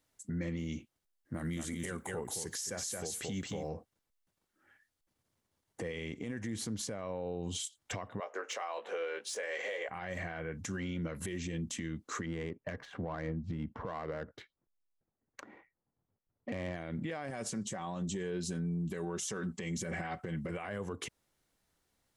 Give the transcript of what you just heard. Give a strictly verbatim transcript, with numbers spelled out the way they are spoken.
many, and I'm using air quotes, successful, successful people, people, they introduce themselves, talk about their childhood, say, hey, I had a dream, a vision to create X, Y, and Z product. And yeah, I had some challenges and there were certain things that happened, but I overcame